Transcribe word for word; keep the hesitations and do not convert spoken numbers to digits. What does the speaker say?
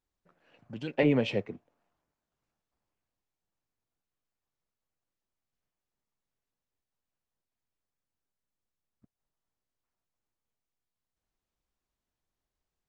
بدون اي مشاكل.